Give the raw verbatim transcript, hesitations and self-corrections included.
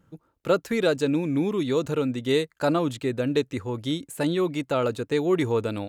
ಪೃಥ್ವಿರಾಜನು ನೂರು ಯೋಧರೊಂದಿಗೆ ಕನೌಜ್ಗೆ ದಂಡೆತ್ತಿ ಹೋಗಿ ಸಂಯೋಗಿತಾಳ ಜೊತೆ ಓಡಿಹೋದನು.